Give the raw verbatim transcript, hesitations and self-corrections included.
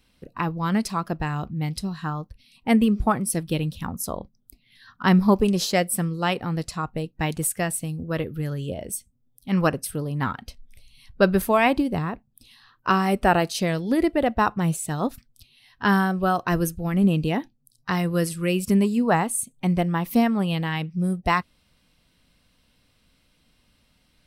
I want to talk about mental health and the importance of getting counsel. I'm hoping to shed some light on the topic by discussing what it really is and what it's really not. But before I do that, I thought I'd share a little bit about myself. Uh, well, I was born in India. I was raised in the U S, and then my family and I moved back